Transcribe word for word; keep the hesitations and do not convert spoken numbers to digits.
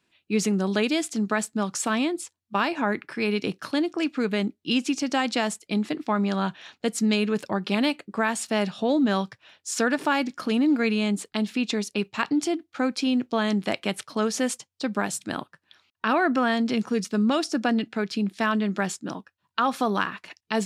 Using the latest in breast milk science, ByHeart created a clinically proven, easy-to-digest infant formula that's made with organic, grass-fed whole milk, certified clean ingredients, and features a patented protein blend that gets closest to breast milk. Our blend includes the most abundant protein found in breast milk, alpha-lac, as